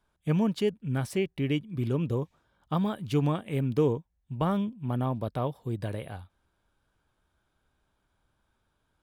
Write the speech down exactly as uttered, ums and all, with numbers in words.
ᱮᱢᱚᱱᱪᱮᱫ ᱱᱟᱥᱮ ᱴᱤᱲᱤᱡ ᱵᱤᱞᱚᱢ ᱫᱚ ᱟᱢᱟᱜ ᱡᱚᱢᱟ ᱮᱢ ᱫᱚ ᱵᱟᱝ ᱢᱟᱱᱟᱣ ᱵᱟᱛᱟᱣ ᱦᱳᱭ ᱫᱟᱲᱮᱭᱟᱜᱼᱟ ᱾